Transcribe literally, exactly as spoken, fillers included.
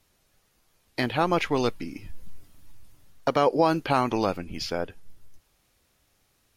And how much will it be? About one pound eleven, he said.